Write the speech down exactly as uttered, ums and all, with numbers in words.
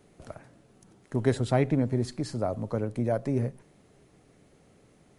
क्योंकि सोसाइटी में फिर इसकी सज़ा मुकर्रर की जाती है।